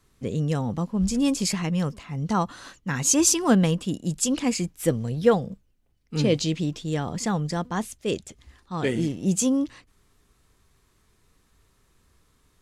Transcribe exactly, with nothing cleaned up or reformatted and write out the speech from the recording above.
的应用，包括我们今天其实还没有谈到哪些新闻媒体已经开始怎么用 ChatGPT 哦、嗯，像我们知道 BuzzFeed 哦，已已经